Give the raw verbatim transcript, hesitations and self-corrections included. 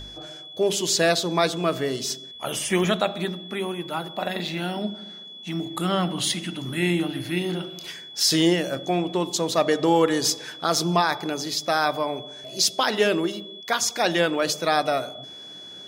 com sucesso mais uma vez. O senhor já está pedindo prioridade para a região de Mucambo, Sítio do Meio, Oliveira? Sim, como todos são sabedores, as máquinas estavam espalhando e cascalhando a estrada